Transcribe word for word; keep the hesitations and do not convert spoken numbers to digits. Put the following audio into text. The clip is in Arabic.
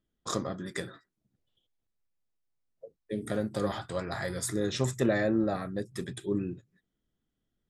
رقم قبل كده. يمكن انت رحت ولا حاجة، اصل شفت العيال على النت بتقول